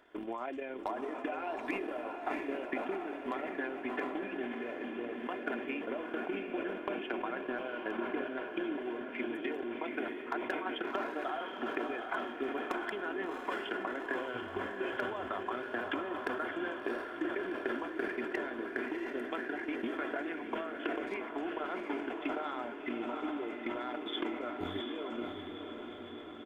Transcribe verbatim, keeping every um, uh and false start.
معالى وعلى ابداعات كبيره. احنا في تونس معناتها في تكوين المسرحي راهو تكوين مهم برشا، معناتها كان نحكيو في مجال المسرح حتى مع شقائنا العرب وكذا متفقين عليهم برشا، معناتها كل تواضع. معناتها تونس احنا الارث المسرحي تاعنا التاريخ المسرحي يبعد عليهم برشا صحيح، وهما عندهم اجتماع في معقول اجتماعات السلطه